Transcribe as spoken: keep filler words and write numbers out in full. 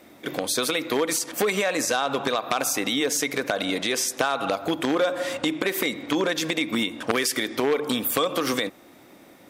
Com seus leitores, foi realizado pela parceria Secretaria de Estado da Cultura e Prefeitura de Birigui. O escritor infanto-juvenil